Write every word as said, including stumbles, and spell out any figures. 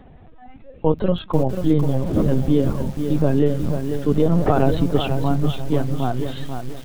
Otros como Plinio el Viejo y Galeno estudiaron parásitos humanos y animales.